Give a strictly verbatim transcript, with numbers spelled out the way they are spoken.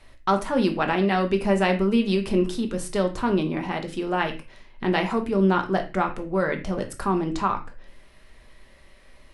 I'll tell you what I know because I believe you can keep a still tongue in your head if you like, and I hope you'll not let drop a word till it's common talk.